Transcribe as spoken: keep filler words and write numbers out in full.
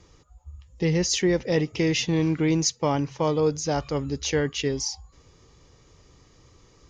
The history of education in Greenspun followed that of the churches.